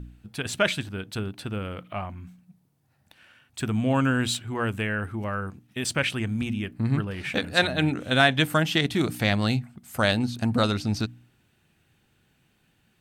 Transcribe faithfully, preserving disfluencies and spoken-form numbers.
to, especially to the to to the um, to the mourners who are there, who are especially immediate mm-hmm. relations. And, and, and and I differentiate too: family, friends, and brothers and sisters.